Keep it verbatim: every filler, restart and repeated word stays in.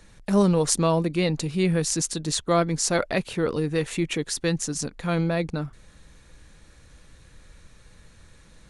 Eleanor smiled again to hear her sister describing so accurately their future expenses at Combe Magna.